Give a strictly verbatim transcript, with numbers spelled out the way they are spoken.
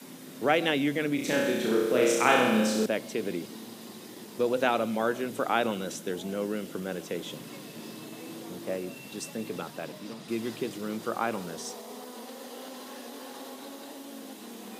Right now, you're going to be tempted to replace idleness with activity. But without a margin for idleness, there's no room for meditation. Okay? Just think about that. If you don't give your kids room for idleness,